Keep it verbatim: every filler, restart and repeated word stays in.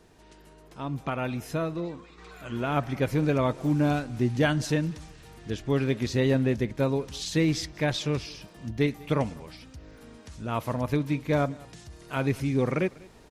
Han paralizado la aplicación de la vacuna de Janssen después de que se hayan detectado seis casos de trombos. La farmacéutica ha decidido re